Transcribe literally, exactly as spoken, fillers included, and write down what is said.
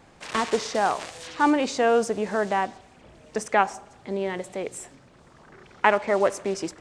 at the show. How many shows have you heard that discussed in the United States? I don't care what species.